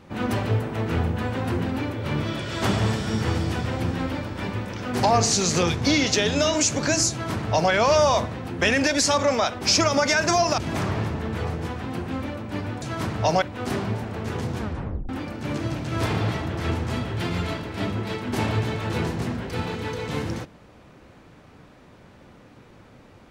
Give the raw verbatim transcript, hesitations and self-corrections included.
Arsızlığı iyice eline almış bu kız. Ama yok, benim de bir sabrım var. Şurama geldi vallahi. Ama...